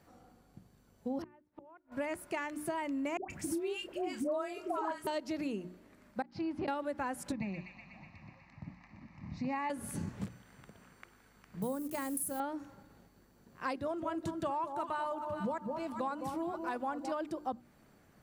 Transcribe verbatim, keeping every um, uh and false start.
who has fought breast cancer and next week is going for surgery. But she's here with us today. She has bone cancer. I don't want to talk about what they've gone through. I want you all to